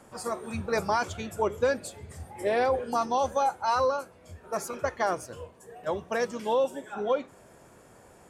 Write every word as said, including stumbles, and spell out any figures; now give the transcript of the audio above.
Uma assinatura emblemática e importante é uma nova ala da Santa Casa. É um prédio novo com oito